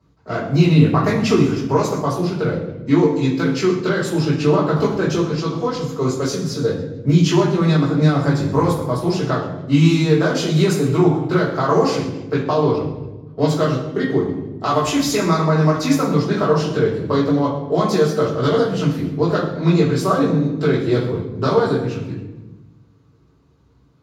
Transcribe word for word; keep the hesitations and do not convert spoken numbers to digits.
Не-не-не, пока ничего не хочу, просто послушай трек. И, и трек, трек слушает чувак, как только ты человек что-то хочет, сказать спасибо, до свидания. Ничего от него не, не надо хотеть, просто послушай как. И дальше, если вдруг трек хороший, предположим, он скажет прикольно. А вообще всем нормальным артистам нужны хорошие треки, поэтому он тебе скажет, а давай запишем фит. Вот как мне прислали треки, я такой, давай запишем фит.